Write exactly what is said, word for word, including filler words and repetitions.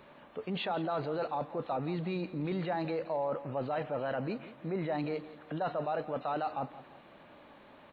तो इंशाअल्लाह अज़्ज़ व जल आपको तावीज़ भी मिल जाएंगे और वज़ाइफ वगैरह भी मिल जाएंगे। अल्लाह तबारक व तआला आप